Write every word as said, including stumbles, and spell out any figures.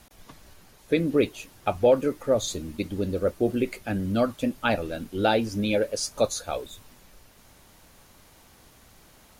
Finn Bridge, a border crossing between the Republic and Northern Ireland, lies near Scotshouse.